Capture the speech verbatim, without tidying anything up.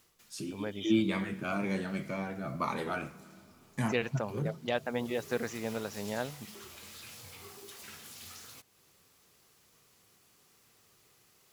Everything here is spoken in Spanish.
Tú me dices. Sí, ya me carga, ya me carga. Vale, vale. Cierto, ya, ya también yo ya estoy recibiendo la señal.